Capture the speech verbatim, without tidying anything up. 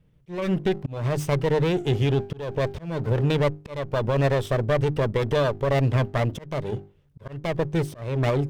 Atlantic ମହାସାଗରରେ ଏହି ଋତୁର ପ୍ରଥମ ଘୂର୍ଣ୍ଣିବାତ୍ୟାର ପବନର ସର୍ବାଧିକ ବେଗ ଅପରାହ୍ନ ପାଞ୍ଚଟାରେ ଘଣ୍ଟା ପ୍ରତି ଶହେ ମାଇଲ